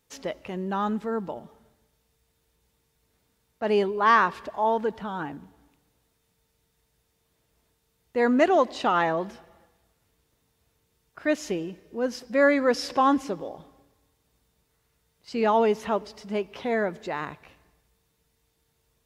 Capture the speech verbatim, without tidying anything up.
and nonverbal. But he laughed all the time. Their middle child, Chrissy, was very responsible. She always helped to take care of Jack.